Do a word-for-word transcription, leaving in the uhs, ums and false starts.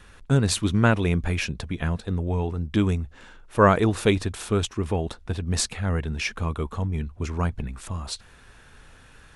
Ernest was madly impatient to be out in the world and doing, for our ill-fated first revolt that had miscarried in the Chicago Commune was ripening fast.